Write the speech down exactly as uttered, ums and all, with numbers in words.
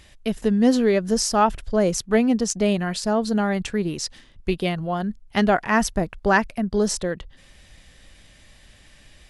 If the misery of this soft place bring in disdain ourselves and our entreaties, began one, and our aspect black and blistered,